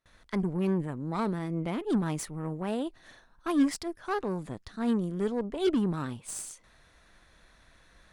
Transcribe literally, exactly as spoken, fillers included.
And when the Mamma and Daddy Mice were away, I used to cuddle the tiny little baby mice.